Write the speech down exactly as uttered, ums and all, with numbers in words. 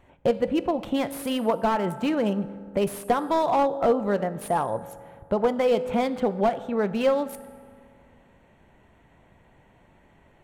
If the people can't see what God is doing, they stumble all over themselves. But when they attend to what he reveals,